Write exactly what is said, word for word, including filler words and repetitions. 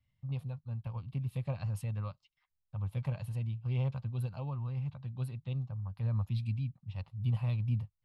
ابني في نفس، ما انت قلت لي الفكره الاساسيه دلوقتي. طب الفكره الاساسيه دي هي هي بتاعت الجزء الاول وهي هي بتاعت الجزء الثاني، طب ما كده ما فيش جديد، مش هتديني حاجه جديده.